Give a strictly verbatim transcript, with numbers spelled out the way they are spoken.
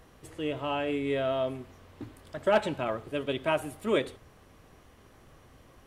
It's high um, attraction power because everybody passes through it.